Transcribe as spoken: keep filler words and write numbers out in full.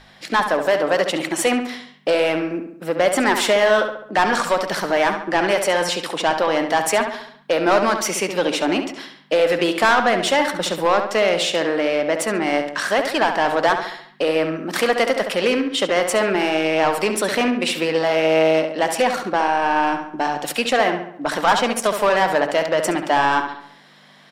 נכנס, עובד, עובדת שנכנסים, ובעצם מאפשר גם לחוות את החוויה, גם לייצר איזושהי תחושת אוריינטציה, מאוד מאוד בסיסית וראשונית, ובעיקר בהמשך, בשבועות של בעצם אחרי תחילת העבודה, מתחיל לתת את הכלים שבעצם העובדים צריכים בשביל להצליח בתפקיד שלהם, בחברה שהם הצטרפו אליה, ולתת בעצם את ה...